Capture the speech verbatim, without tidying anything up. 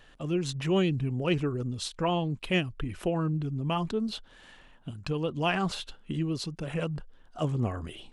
Others joined him later in the strong camp he formed in the mountains, until at last he was at the head of an army.